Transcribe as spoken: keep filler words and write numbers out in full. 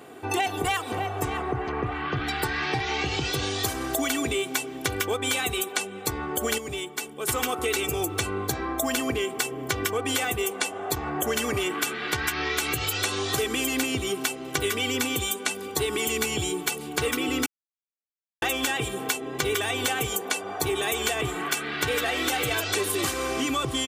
Tell them. Kunyune, Obiane, Kunyune, Osomo Kedengo. Kunyune, Obiane, Kunyune. Emily Mili, Emily Mili, Emily Mili, Emily Mili. Elai, Elai, Elai, Elai, Elai, Elai, Elai, Elai,